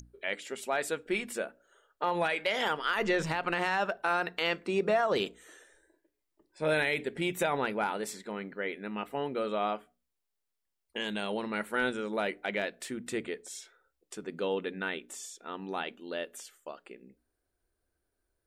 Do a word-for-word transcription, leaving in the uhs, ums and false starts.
extra slice of pizza. I'm like, damn, I just happen to have an empty belly. So then I ate the pizza. I'm like, wow, this is going great. And then my phone goes off. And uh, one of my friends is like, I got two tickets to the Golden Knights. I'm like, let's fucking